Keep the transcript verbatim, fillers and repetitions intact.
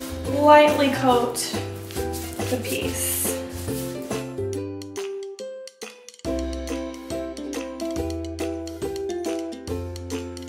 lightly coat the piece.